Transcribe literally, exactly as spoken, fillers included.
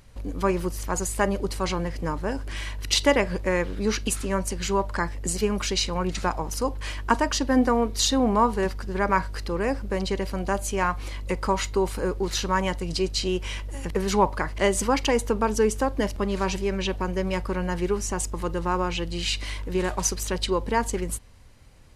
województwa zostanie utworzonych nowych. W czterech już istniejących żłobkach zwiększy się liczba osób, a także będą trzy umowy, w ramach których będzie refundacja kosztów utrzymania tych dzieci w żłobkach. Zwłaszcza jest to bardzo istotne, ponieważ wiemy, że pandemia koronawirusa spowodowała, że dziś wiele osób straciło pracę, więc